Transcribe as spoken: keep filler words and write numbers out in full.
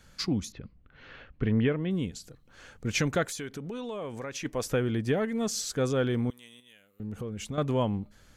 Шустин, премьер-министр. Причем как все это было? Врачи поставили диагноз, сказали ему: не-не-не, Михаил Ильич, надо вам